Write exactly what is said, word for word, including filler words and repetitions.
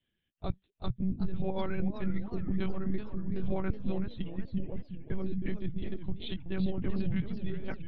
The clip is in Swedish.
Att, att ni har en, en vision, ni har en mission, ni har ett långsiktigt mål. Vi har ni brutit ner det kortsiktiga mål, vi har ni brutit ner